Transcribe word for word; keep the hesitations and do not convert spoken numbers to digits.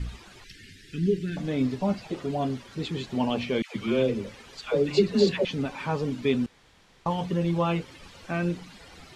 And what that means, if I take the one, this was just the one I showed you earlier. So this is a section that hasn't been marked in any way, and